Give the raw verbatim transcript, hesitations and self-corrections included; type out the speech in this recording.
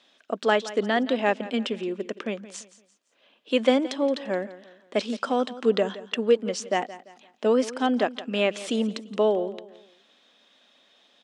obliged the nun to have an interview with the prince. He then told her that he called Buddha to witness that, though his conduct may have seemed bold,